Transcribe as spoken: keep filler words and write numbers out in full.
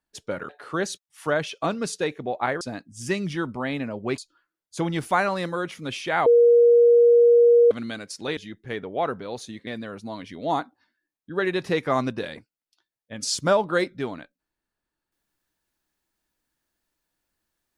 better. Crisp, fresh, unmistakable Irish scent zings your brain and awakes. So when you finally emerge from the shower, seven minutes later, you pay the water bill so you can get in there as long as you want. You're ready to take on the day and smell great doing it.